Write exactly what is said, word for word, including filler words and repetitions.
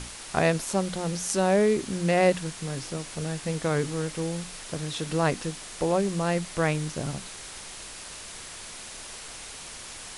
I am sometimes so mad with myself when I think over it all that I should like to blow my brains out.